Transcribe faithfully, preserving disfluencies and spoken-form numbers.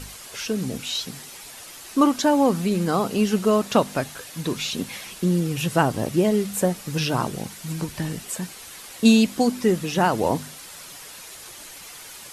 przymusi. Mruczało wino, iż go czopek dusi i żwawe wielce wrzało w butelce. I puty wrzało,